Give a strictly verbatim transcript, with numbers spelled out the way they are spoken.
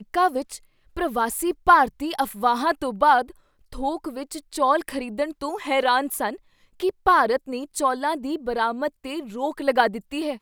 America ਵਿੱਚ ਪ੍ਰਵਾਸੀ ਭਾਰਤੀ ਅਫਵਾਹਾਂ ਤੋਂ ਬਾਅਦ ਥੋਕ ਵਿੱਚ ਚੌਲ ਖ਼ਰੀਦਣ ਤੋਂ ਹੈਰਾਨ ਸਨ ਕੀ ਭਾਰਤ ਨੇ ਚੌਲਾਂ ਦੀ ਬਰਾਮਦ 'ਤੇ ਰੋਕ ਲਗਾ ਦਿੱਤੀ ਹੈ।